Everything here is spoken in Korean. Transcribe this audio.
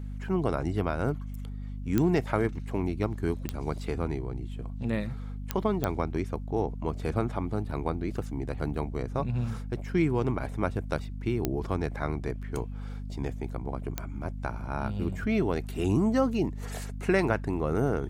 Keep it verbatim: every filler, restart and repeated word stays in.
추는 건 아니지만 유은혜 사회부총리 겸 교육부 장관 재선 의원이죠. 네. 초선 장관도 있었고 뭐 재선 삼선 장관도 있었습니다. 현 정부에서. 음흠. 추 의원은 말씀하셨다시피 오선의 당대표 지냈으니까 뭐가 좀 안 맞다. 음. 그리고 추 의원의 개인적인 플랜 같은 거는